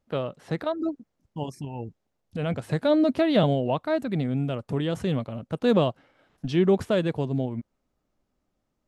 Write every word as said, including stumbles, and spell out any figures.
かセカンド、そうそう。で、なんかセカンドキャリアも若い時に産んだら取りやすいのかな。例えば、じゅうろくさいで子供を産む。